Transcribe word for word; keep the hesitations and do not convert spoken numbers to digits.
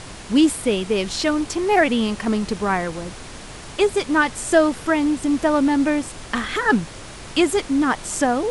We say they have shown temerity in coming to Briarwood. Is it not so, friends and fellow members? Ahem! Is it not so?